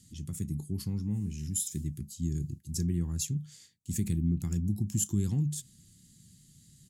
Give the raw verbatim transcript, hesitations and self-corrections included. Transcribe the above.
J'ai pas fait des gros changements, mais j'ai juste fait des, petits, euh, des petites améliorations, qui fait qu'elle me paraît beaucoup plus cohérente.